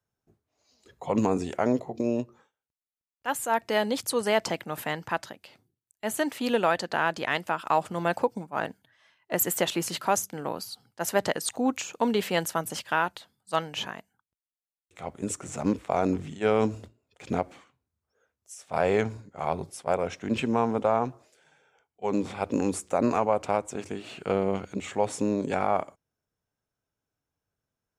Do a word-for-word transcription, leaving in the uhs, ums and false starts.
Konnte man sich angucken. Das sagt der nicht so sehr Techno-Fan Patrick. Es sind viele Leute da, die einfach auch nur mal gucken wollen. Es ist ja schließlich kostenlos. Das Wetter ist gut, um die vierundzwanzig Grad, Sonnenschein. Ich glaube, insgesamt waren wir knapp zwei, ja, so zwei, drei Stündchen waren wir da und hatten uns dann aber tatsächlich äh, entschlossen, ja,